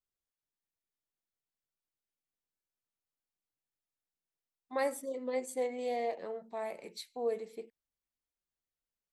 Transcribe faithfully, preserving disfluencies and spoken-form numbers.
Mas, mas ele é é um pai, é, tipo, ele fica.